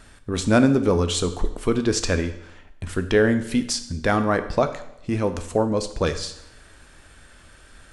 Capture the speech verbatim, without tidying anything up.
There was none in the village so quick-footed as Teddy, and for daring feats and downright pluck he held the foremost place.